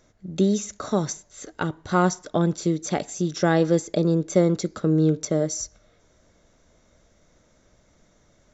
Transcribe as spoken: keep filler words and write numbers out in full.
these costs are passed on to taxi drivers and in turn to commuters